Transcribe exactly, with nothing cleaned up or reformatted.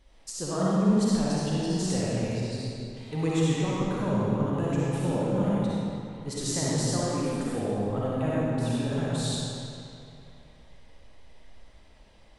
Survive numerous passages and staircases, in which to drop a comb on a bedroom floor at night is to send a stealthy footfall on an errand through the house.